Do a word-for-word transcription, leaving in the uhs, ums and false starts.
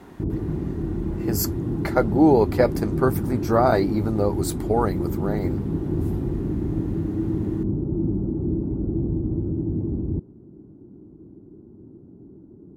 His cagoule kept him perfectly dry even though it was pouring with rain.